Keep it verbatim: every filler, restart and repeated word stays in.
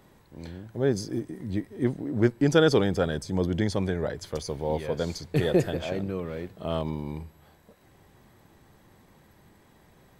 Mm-hmm. I mean, it's, it, you, if, with internet or no internet, you must be doing something right, first of all, yes. for them to pay attention. I know, right? Um,